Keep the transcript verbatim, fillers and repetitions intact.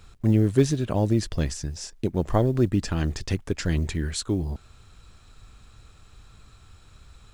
When you have visited all these places, it will probably be time to take the train to your school.